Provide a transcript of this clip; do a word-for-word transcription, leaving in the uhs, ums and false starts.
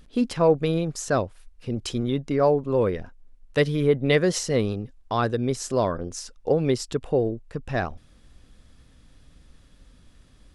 He told me himself, continued the old lawyer, that he had never seen either Miss Lawrence or Mister Paul Capel.